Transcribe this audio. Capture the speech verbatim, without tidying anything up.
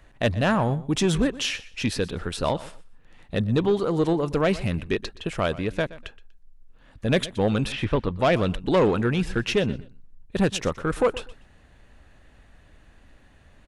And now, which is which? She said to herself, and nibbled a little of the right-hand bit to try the effect. The next moment she felt a violent blow underneath her chin. It had struck her foot.